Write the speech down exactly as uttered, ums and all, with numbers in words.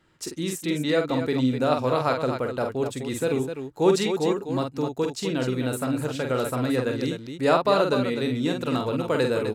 Dutch East India ಕಂಪನಿಯಿಂದ ಹೊರಹಾಕಲ್ಪಟ್ಟ ಪೋರ್ಚುಗೀಸರು ಕೋಝಿಕೋಡ್ ಮತ್ತು ಕೊಚ್ಚಿ ನಡುವಿನ ಸಂಘರ್ಷಗಳ ಸಮಯದಲ್ಲಿ ವ್ಯಾಪಾರದ ಮೇಲೆ ನಿಯಂತ್ರಣವನ್ನು ಪಡೆದರು.